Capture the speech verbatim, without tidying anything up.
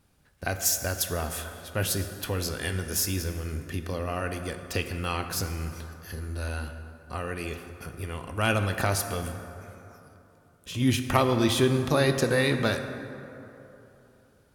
That's that's rough, especially towards the end of the season when people are already get taking knocks and and uh, already, you know, right on the cusp of. You probably shouldn't play today, but